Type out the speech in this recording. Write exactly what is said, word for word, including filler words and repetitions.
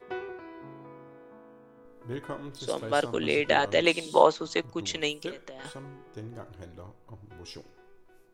सोमवार को लेट आता है लेकिन बॉस उसे कुछ नहीं कहता है।